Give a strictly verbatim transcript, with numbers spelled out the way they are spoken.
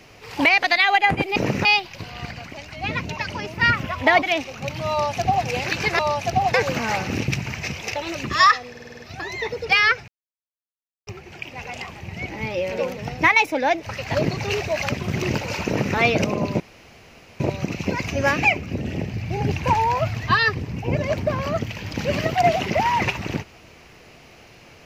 Be, patanawa daw din eh. Yan, nakita ko isa. Daw din eh. Sa bawang yan? Sa bawang yan? Ah! Da! Ayo. Nanay sulod? Ayo. Diba? Yung isa oh. Ah! Yung isa oh. Yung isa oh.